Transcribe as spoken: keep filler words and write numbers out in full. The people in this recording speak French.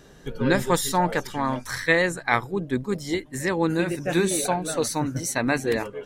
neuf cent quatre-vingt-treize A route de Gaudiès, zéro neuf, deux cent soixante-dix à Mazères